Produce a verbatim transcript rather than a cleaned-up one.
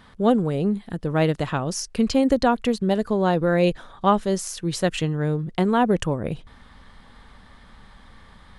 One wing, at the right of the house, contained the doctor's medical library, office, reception room, and laboratory.